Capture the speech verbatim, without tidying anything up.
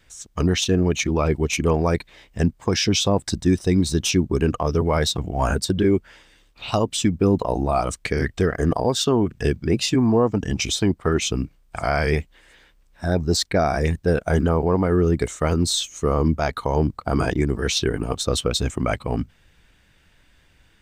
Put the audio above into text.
understand what you like, what you don't like, and push yourself to do things that you wouldn't otherwise have wanted to do, helps you build a lot of character, and also it makes you more of an interesting person. I have this guy that I know, one of my really good friends from back home. I'm at university right now, so that's why I say from back home.